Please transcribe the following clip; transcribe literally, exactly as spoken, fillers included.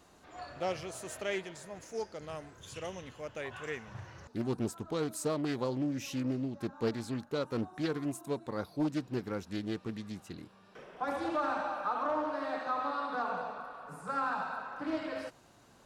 Даже со строительством ФОКа нам все равно не хватает времени. И вот наступают самые волнующие минуты. По результатам первенства проходит награждение победителей. Спасибо огромная команда за трепет.